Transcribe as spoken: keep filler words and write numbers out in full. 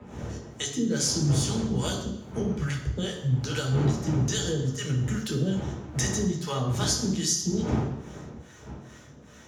est-il la solution pour être au plus près de la réalité, des réalités même culturelles des territoires? Vaste question